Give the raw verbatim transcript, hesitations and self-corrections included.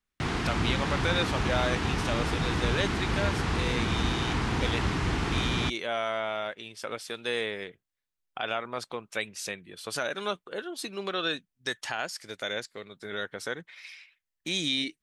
También aparte de eso había instalaciones de eléctricas eh, y, ele- y ah, instalación de alarmas contra incendios. O sea, era, una- era un sinnúmero de, de tasks, de tareas que uno tendría que hacer. Y